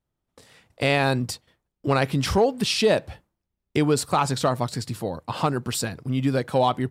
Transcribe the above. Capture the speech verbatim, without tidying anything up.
And when I controlled the ship, it was classic Star Fox sixty-four, one hundred percent. When you do that co-op, you're